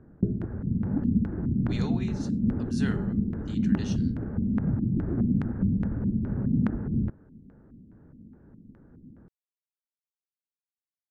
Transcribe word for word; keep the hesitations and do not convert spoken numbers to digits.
We always observe the tradition.